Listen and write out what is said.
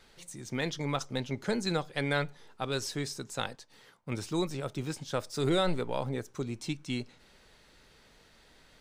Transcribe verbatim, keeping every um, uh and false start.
Sie ist menschengemacht, Menschen können sie noch ändern, aber es ist höchste Zeit. Und es lohnt sich, auf die Wissenschaft zu hören. Wir brauchen jetzt Politik, die